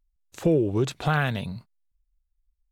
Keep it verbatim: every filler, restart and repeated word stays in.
Forward planning.